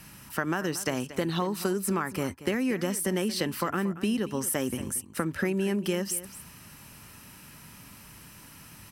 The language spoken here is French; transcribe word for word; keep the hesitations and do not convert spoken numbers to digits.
For Mother's Day, then Whole Foods Market. They're your destination for unbeatable savings, from premium gifts